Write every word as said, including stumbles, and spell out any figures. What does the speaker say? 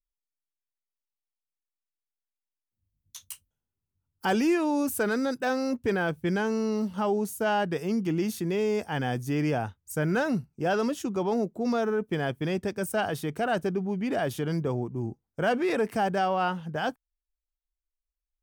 Aliyu sanannen ɗan fina-finan Hausa da Ingilishi ne a Najeriya, sannan ya zama shugaban Hukumar Fina-finai ta ƙasa a shekara ta dubu biyu da ashirin da huɗu. Rabi'u Kadawa da aka